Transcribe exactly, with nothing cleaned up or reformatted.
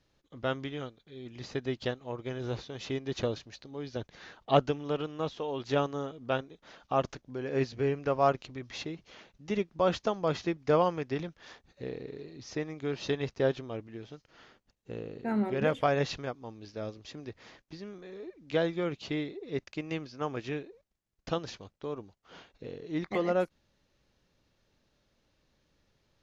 Ben biliyorsun e, lisedeyken organizasyon şeyinde çalışmıştım. O yüzden adımların nasıl olacağını ben artık böyle ezberimde var gibi bir şey. Direkt baştan başlayıp devam edelim. E, senin görüşlerine ihtiyacım var biliyorsun. E, Görev Tamamdır. paylaşımı yapmamız lazım. Şimdi bizim e, gel gör ki etkinliğimizin amacı tanışmak, doğru mu? E, ilk Evet. olarak